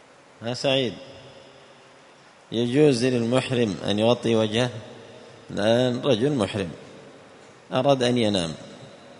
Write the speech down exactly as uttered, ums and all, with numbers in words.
ها سعيد، يجوز للمحرم أن يغطي وجهه؟ الآن رجل محرم أراد أن ينام